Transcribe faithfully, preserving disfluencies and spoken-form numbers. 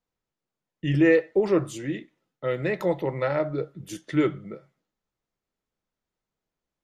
Il est aujourd'hui un incontournable du club.